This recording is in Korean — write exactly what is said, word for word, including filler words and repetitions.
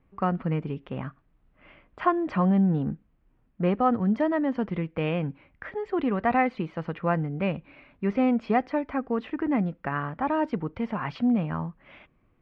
권 보내드릴게요. 천정은님, 매번 운전하면서 들을 땐 큰 소리로 따라할 수 있어서 좋았는데 요샌 지하철 타고 출근하니까 따라하지 못해서 아쉽네요.